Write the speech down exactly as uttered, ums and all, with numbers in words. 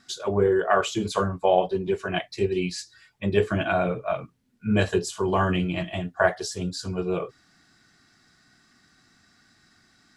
where our students are involved in different activities and different uh, uh, methods for learning and, and practicing some of the